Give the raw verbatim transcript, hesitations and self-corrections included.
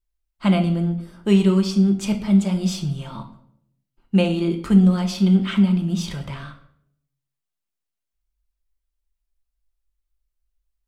하나님은 의로우신 재판장이시며 매일 분노하시는 하나님이시로다.